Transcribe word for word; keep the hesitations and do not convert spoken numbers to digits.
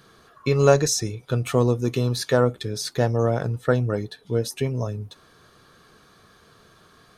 In Legacy, control of the game's characters, camera and frame rate were streamlined.